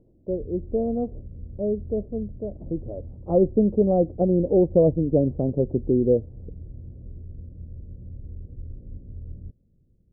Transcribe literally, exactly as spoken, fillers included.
But is there enough age difference that... Who cares? I was thinking, like, I mean, also I think James Franco could do this.